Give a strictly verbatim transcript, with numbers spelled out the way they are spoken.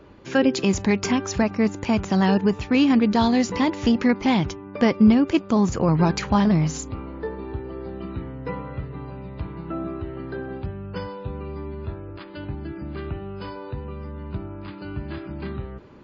Footage is per Tax Records. Pets allowed with three hundred dollars pet fee per pet, but no pit bulls or Rottweilers.